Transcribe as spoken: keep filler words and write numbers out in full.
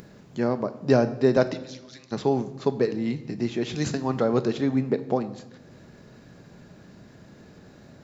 Yeah, but their their, their team is losing so so badly that they should actually send one driver to actually win back points.